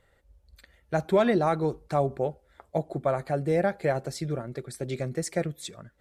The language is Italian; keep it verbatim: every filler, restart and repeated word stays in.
L'attuale lago Taupo occupa la caldera creatasi durante questa gigantesca eruzione.